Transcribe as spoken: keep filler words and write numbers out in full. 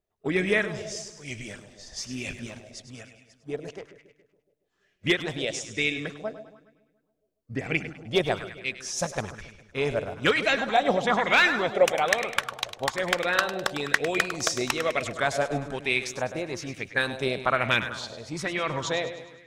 Hoy es viernes, hoy es viernes, sí es viernes, viernes. ¿Viernes qué? Viernes diez, ¿del mes cuál? De abril, diez de abril, exactamente, es verdad. Y hoy está el cumpleaños José Jordán, nuestro operador. José Jordán, quien hoy se lleva para su casa un pote extra de desinfectante para las manos. Sí, señor José.